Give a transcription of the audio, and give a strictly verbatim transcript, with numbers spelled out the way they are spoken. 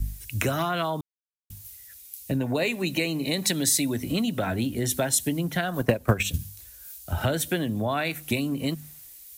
God Almighty. And the way we gain intimacy with anybody is by spending time with that person. A husband and wife gain intimacy